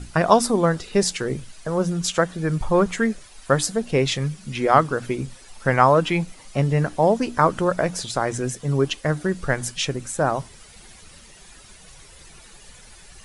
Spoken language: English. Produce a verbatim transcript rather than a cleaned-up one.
I also learned history and was instructed in poetry, versification, geography, chronology, and in all the outdoor exercises in which every prince should excel.